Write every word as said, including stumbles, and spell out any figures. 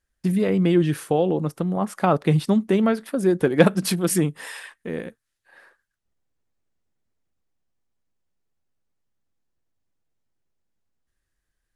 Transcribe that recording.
Se vier e-mail de follow, nós estamos lascados, porque a gente não tem mais o que fazer, tá ligado? Tipo assim, é,